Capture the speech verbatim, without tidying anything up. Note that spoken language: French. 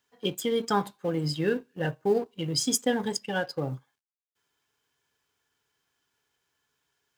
Est irritante pour les yeux, la peau et le système respiratoire.